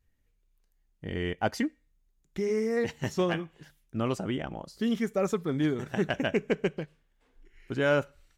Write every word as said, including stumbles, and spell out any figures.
Eh, ¿Axio? ¿Qué? Son... No lo sabíamos. Finge estar sorprendido. Pues ya